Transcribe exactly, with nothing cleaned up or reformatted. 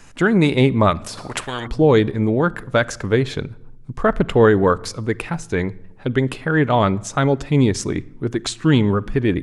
During the eight months which were employed in the work of excavation, the preparatory works of the casting had been carried on simultaneously with extreme rapidity.